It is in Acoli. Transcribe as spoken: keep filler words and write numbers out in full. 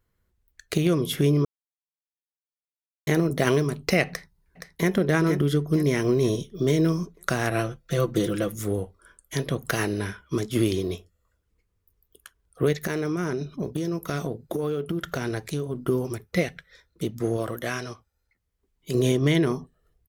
ki yomcwiny en odange matek. Ento dano ducu guniang ni meno kara pe obedo labwor ento kana ma jwini. Rwed kana man obino ka ogoyo dut kana ki odo matek pi bworo dano. I nge meno